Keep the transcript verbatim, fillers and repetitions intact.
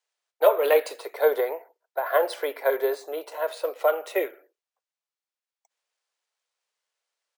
Not related to coding, but hands-free coders need to have some fun too.